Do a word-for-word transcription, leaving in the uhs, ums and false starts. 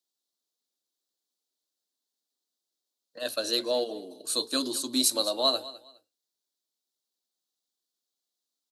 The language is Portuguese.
É, fazer igual o Soteldo subir em cima da bola.